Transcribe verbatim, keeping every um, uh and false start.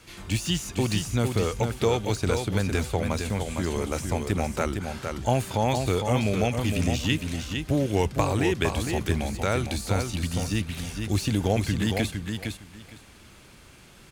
Du six au dix-neuf octobre, c'est la semaine d'information sur la santé mentale. En France, un moment privilégié pour parler ben, de santé mentale, de sensibiliser aussi le grand public.